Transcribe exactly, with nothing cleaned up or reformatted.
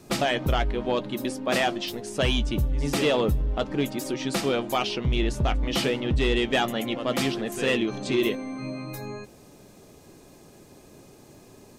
Драки, водки, беспорядочных соитий не сделают открытий, существуя в вашем мире, став мишенью деревянной неподвижной целью в тире.